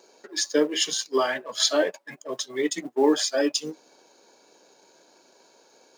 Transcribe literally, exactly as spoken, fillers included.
establishes line of sight and automatic bore sighting